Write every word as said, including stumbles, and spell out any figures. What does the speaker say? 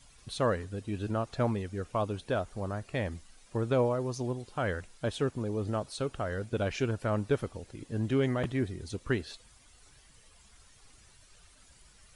sorry that you did not tell me of your father's death when I came, for though I was a little tired, I certainly was not so tired that I should have found difficulty in doing my duty as a priest."